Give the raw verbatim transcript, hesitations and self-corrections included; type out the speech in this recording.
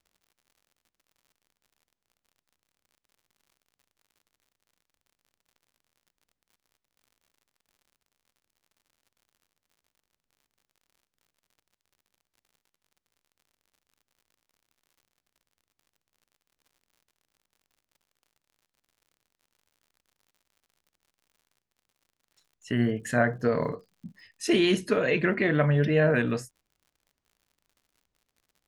Sí, exacto. Sí, esto, eh, creo que la mayoría de los